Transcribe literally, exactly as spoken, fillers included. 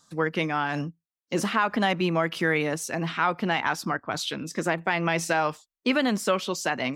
working on is how can I be more curious and how can I ask more questions? Because I find myself, even in social settings,